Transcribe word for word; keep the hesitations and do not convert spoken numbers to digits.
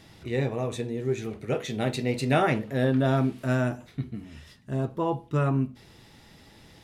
Yeah, well, I was in the original production, nineteen eighty-nine, and um, uh, uh, Bob... Um,